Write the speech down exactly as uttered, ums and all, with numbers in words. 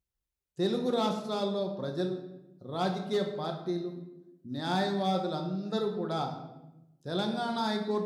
తెలుగు రాష్ట్రాల్లో ప్రజలు, రాజకీయ పార్టీలు, న్యాయవాదులందరూ కూడా తెలంగాణ హైకోర్టు